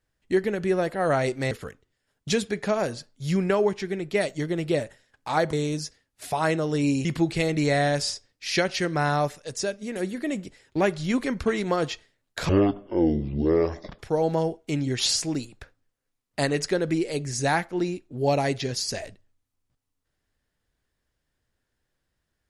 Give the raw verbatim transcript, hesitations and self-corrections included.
you're going to be like, all right, man, for it. Just because you know what you're going to get. You're going to get eyebrows, finally, people candy ass, shut your mouth, et cetera. You know, you're going to, like, you can pretty much cut a promo in your sleep. And it's going to be exactly what I just said.